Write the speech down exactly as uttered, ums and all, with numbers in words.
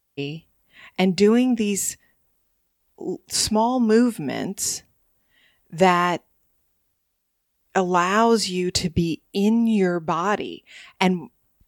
and doing these small movements that allows you to be in your body. And